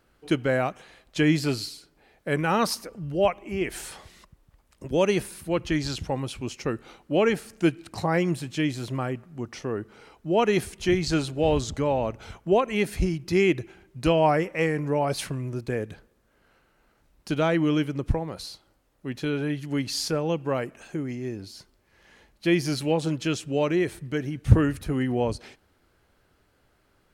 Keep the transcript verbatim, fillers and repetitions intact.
about Jesus and asked, what if? What if what Jesus promised was true? What if the claims that Jesus made were true? What if Jesus was God? What if he did die and rise from the dead? Today we live in the promise. We, today we celebrate who he is. Jesus wasn't just what if, but he proved who he was.